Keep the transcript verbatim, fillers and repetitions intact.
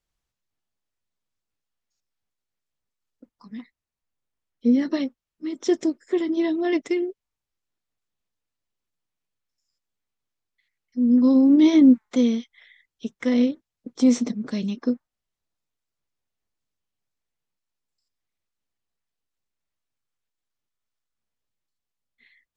ごめん。えやばい。めっちゃ遠くから睨まれてる。ごめんって、一回、ジュースで迎えに行く。